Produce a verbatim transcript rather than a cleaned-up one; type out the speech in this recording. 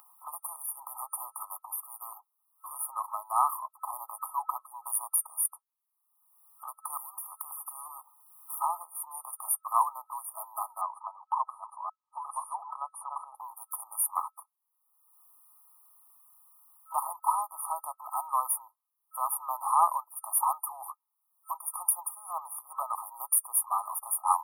Bitte ich in die Hoteltoilette stiege, prüfe nochmal nach, ob keine der Klokabinen besetzt ist. Mit gerunzelter Stirn fahre ich mir durch das braune Durcheinander auf meinem Kopf hervor, um es so glatt zu kriegen, wie Tim es mag. Nach ein paar gescheiterten Anläufen werfen mein Haar und ich das Handtuch und ich konzentriere mich lieber noch ein letztes Mal auf das Arm.